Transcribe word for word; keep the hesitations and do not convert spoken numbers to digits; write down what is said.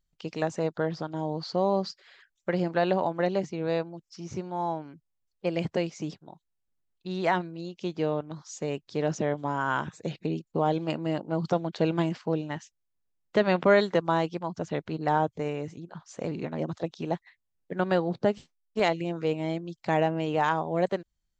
qué clase de persona vos sos. Por ejemplo, a los hombres les sirve muchísimo el estoicismo. Y a mí que yo, no sé, quiero ser más espiritual, me, me, me gusta mucho el mindfulness. También por el tema de que me gusta hacer pilates y no sé, vivir una vida más tranquila. Pero no me gusta que, que alguien venga en mi cara y me diga, ahora tenés